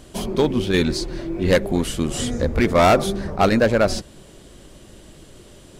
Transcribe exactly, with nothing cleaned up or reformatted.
todos eles de recursos é, privados, além da geração